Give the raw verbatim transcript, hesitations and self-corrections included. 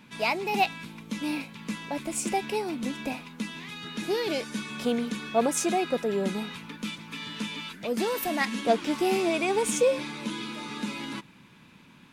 ヤンデレ。ねえ、私だけを見て。クール。君、面白いこと言うね。お嬢様。ご機嫌うるわしい。